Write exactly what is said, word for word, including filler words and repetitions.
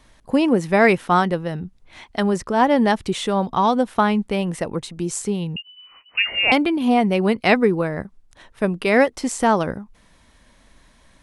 Queen was very fond of him, and was glad enough to show him all the fine things that were to be seen. Hand in hand they went everywhere, from garret to cellar.